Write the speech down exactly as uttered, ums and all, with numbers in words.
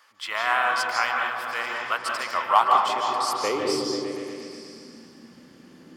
Jazz kind of thing. Let's take a rocket ship to space.